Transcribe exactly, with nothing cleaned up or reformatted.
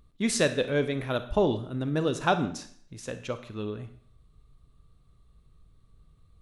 You said that Irving had a pull and the Millers hadn't, he said jocularly.